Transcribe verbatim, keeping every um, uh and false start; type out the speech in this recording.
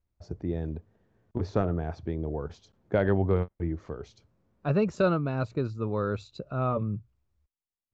at the end, with Son of Mask being the worst. Geiger, we'll go to you first. I think Son of Mask is the worst. Um,